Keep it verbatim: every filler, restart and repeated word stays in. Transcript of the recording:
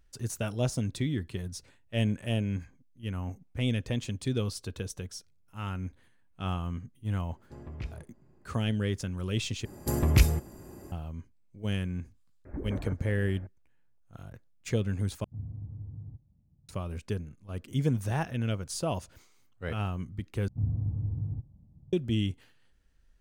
It's that lesson to your kids, and, and, you know, paying attention to those statistics on, um, you know, crime rates and relationship, um, when, when compared, uh, children whose fa- fathers didn't, like, even that in and of itself, right. Um, because it could be,